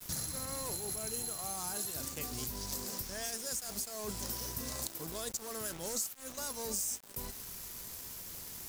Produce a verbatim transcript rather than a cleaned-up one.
Nobody knows. Oh, I think I picked me. There's this episode. We're going to one of my most feared levels.